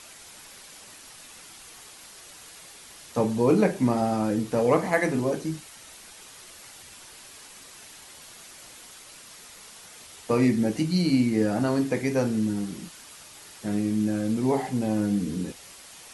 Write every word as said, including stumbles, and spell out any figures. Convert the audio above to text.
طب بقول لك، ما انت وراك حاجة دلوقتي؟ طيب ما تيجي انا وانت كده ن- يعني ن- نروح